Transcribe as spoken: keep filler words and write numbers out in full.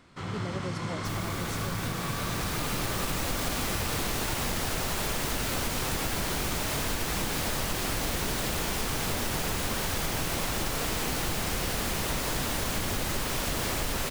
He lowered his voice, but I could still hear him.